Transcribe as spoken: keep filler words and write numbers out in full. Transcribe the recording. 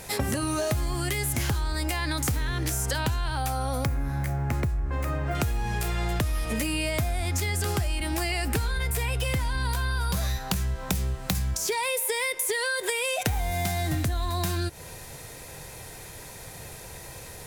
The road is calling, got no time to stall. The edge is waiting, we're gonna take it all. Chase it to the